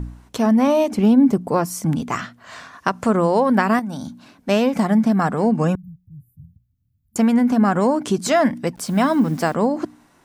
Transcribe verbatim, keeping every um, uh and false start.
견의 드림 듣고 왔습니다. 앞으로 나란히 매일 다른 테마로 모임 재밌는 테마로 기준 외치면 문자로